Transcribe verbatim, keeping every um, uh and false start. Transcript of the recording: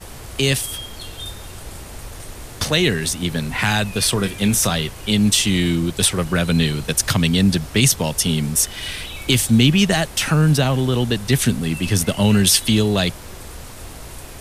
if players even had the sort of insight into the sort of revenue that's coming into baseball teams, if maybe that turns out a little bit differently because the owners feel like